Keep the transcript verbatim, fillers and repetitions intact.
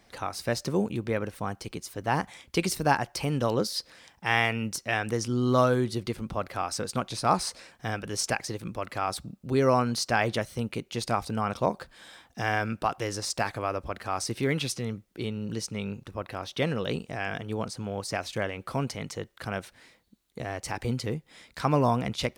Cast Festival. You'll be able to find tickets for that. Tickets for that are ten dollars, and um, there's loads of different podcasts. So it's not just us, um, but there's stacks of different podcasts. We're on stage, I think, at just after nine o'clock, um, but there's a stack of other podcasts. If you're interested in, in listening to podcasts generally, uh, and you want some more South Australian content to kind of uh, tap into, come along and check